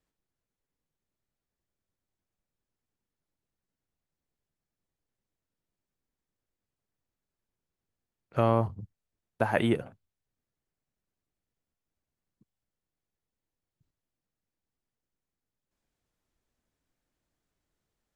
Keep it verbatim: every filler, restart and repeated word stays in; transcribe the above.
اه، ده حقيقة.